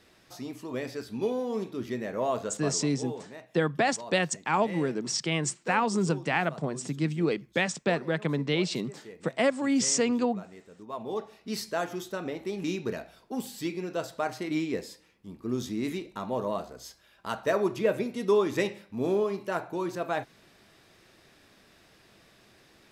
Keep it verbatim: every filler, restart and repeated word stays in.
This season. Their Best Bets algorithm scans thousands of data points to give you a best bet recommendation for every single do amor está justamente em Libra, o signo das parcerias, inclusive amorosas. Até o dia vinte e dois, hein? Muita coisa vai